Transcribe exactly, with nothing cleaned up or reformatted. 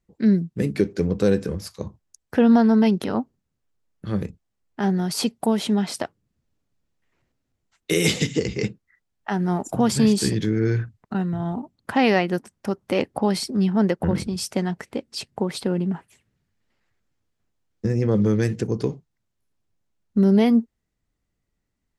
うん。免許って持たれてますか？車の免許、はい。あの、失効しました。ええ、あの、そ更んな人い新し、る。あの、海外で取って更新、日本で更新うん。してなくて失効しております。え今、無免ってこと？無免